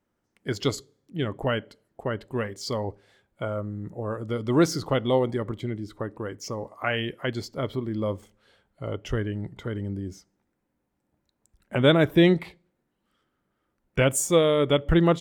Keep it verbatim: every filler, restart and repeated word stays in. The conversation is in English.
is just, you know, quite quite great. So um, or the the risk is quite low and the opportunity is quite great. So I I just absolutely love uh, trading trading in these. And then I think that's uh, that pretty much